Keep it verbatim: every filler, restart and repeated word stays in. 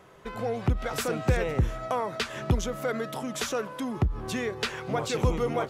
Les coins où deux personnes t'aident, hein. Donc je fais mes trucs seul tout. Yeah. Moitié rebeu, moitié